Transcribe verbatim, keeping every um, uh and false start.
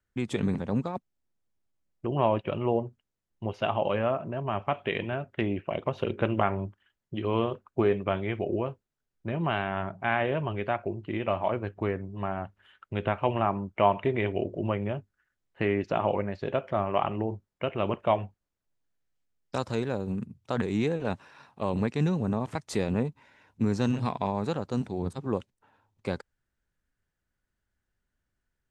đi chuyện mình phải đóng góp. Đúng rồi, chuẩn luôn. Một xã hội á, nếu mà phát triển á, thì phải có sự cân bằng giữa quyền và nghĩa vụ á. Nếu mà ai á, mà người ta cũng chỉ đòi hỏi về quyền mà người ta không làm tròn cái nghĩa vụ của mình á, thì xã hội này sẽ rất là loạn luôn, rất là bất công. Tao thấy là tao để ý ấy là ở mấy cái nước mà nó phát triển ấy, người dân họ rất là tuân thủ pháp luật, kể